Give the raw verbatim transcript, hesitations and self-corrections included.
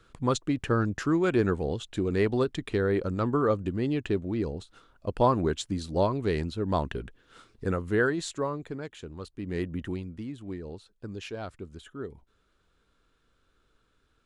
must be turned true at intervals to enable it to carry a number of diminutive wheels upon which these long vanes are mounted, and a very strong connection must be made between these wheels and the shaft of the screw.